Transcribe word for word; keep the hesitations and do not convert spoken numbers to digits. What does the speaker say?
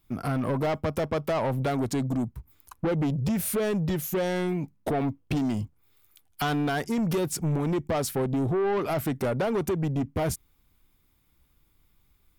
and oga patapata of Dangote Group wey be different different company, and na him get money pass for the whole Africa. Dangote be the past